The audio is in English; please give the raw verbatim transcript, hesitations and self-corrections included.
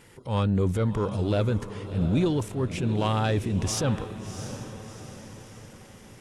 on November eleventh and Wheel of Fortune Live in December.